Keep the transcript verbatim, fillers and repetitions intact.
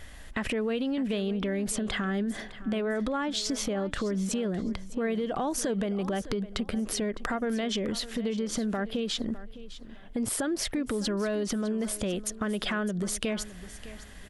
After waiting in vain during some time, they were obliged to sail towards Zealand, where it had also been neglected to concert proper measures for their disembarkation, and some scruples arose among the states on account of the scarcity.